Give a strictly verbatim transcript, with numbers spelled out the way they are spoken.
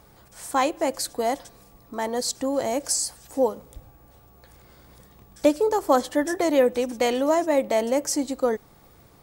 five x square minus two x four. Taking the first order derivative, del y by del x is equal to